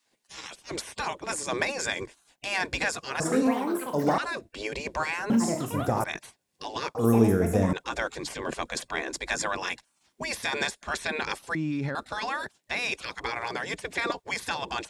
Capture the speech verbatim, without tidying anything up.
I'm stoked. This is amazing. And because honestly, a lot of beauty brands got it a lot earlier than other consumer-focused brands because they were like, we send this person a free hair curler. They talk about it on their YouTube channel. We sell a bunch